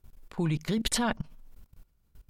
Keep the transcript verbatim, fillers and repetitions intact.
Polygriptang